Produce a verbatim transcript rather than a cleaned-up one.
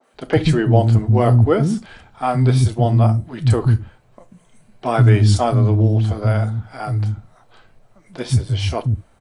the picture we want to work with, and this is one that we took by the side of the water there, and this is a shot